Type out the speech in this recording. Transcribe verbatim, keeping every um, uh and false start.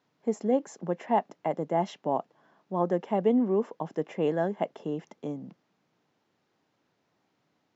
his legs were trapped at the dashboard while the cabin roof of the trailer had caved in.